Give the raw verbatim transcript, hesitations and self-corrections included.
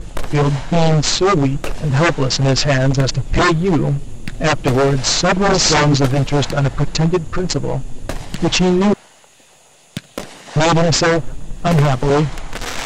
Field being so weak and helpless in his hands as to pay you, afterwards, several sums of interest on a pretended principal, which he knew made himself, unhappily,